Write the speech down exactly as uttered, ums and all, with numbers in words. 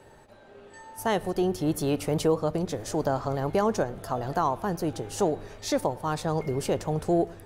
塞夫丁提及，全球和平指数的衡量标准考量到犯罪指数是否发生流血冲突。